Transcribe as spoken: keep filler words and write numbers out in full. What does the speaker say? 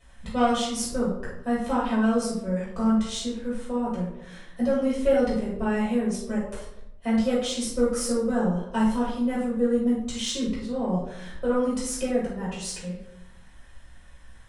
And while she spoke, I thought how Elzevir had gone to shoot her father, and only failed of it by a hair's breadth. And yet she spoke so well, I thought he never really meant to shoot at all, but only to scare the magistrate.